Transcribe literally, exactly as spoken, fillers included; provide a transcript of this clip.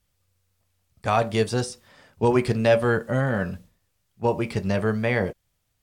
God gives us what we could never earn, what we could never merit.